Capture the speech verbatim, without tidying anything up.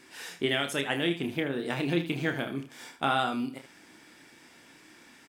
You know, it's like, I know you can hear I know you can hear him. Um,